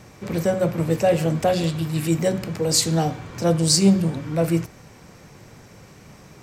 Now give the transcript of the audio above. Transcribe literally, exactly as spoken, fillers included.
Pretendo aproveitar as vantagens do dividendo populacional, traduzindo na vida